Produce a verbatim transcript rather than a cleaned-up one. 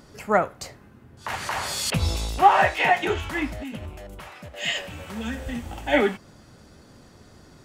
throat. Why can't you treat me? I would